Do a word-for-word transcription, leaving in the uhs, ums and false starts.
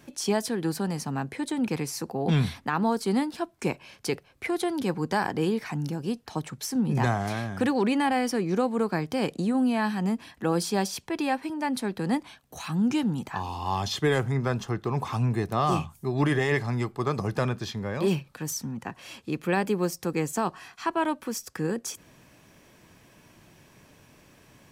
지하철 노선에서만 표준계를 쓰고 음. 나머지는 협계, 즉 표준계보다 레일 간격이 더 좁습니다. 네. 그리고 우리나라에서 유럽으로 갈 때 이용해야 하는 러시아 시베리아 횡단철도는 광궤입니다. 아, 시베리아 횡단철도는 광궤다? 예. 우리 레일 간격보다 넓다는 뜻인가요? 예, 그렇습니다. 이 블라디보스톡에서 하바로프스크